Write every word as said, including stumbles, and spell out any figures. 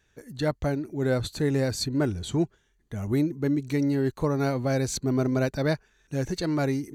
ጃፓን ወደ አውስትራሊያ ሲመለሱ ዳርዊን በሚገኘው የኮሮና ቫይረስ መመርመሪያ ጣቢያ ለተጨማሪ